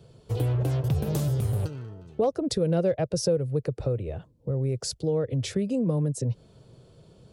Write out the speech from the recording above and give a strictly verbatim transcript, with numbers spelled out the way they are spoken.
Welcome to another episode of Wikipedia, where we explore intriguing moments in